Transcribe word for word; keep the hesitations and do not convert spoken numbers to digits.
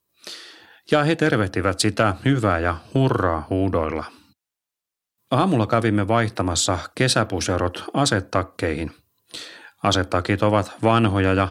Ja he tervehtivät sitä hyvää ja hurraa huudoilla. Aamulla kävimme vaihtamassa kesäpuserot asetakkeihin. Asetakit ovat vanhoja ja